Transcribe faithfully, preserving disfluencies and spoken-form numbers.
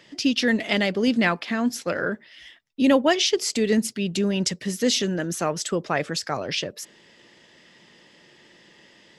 teacher and I believe now counselor, you know, what should students be doing to position themselves to apply for scholarships?